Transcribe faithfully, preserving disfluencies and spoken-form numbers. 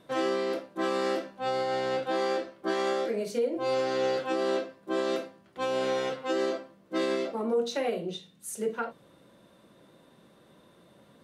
Bring it in. One more change. Slip up.